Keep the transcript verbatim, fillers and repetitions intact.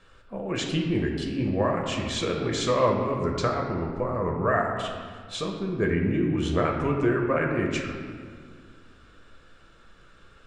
Always keeping a keen watch, he suddenly saw above the top of a pile of rocks something that he knew was not put there by nature.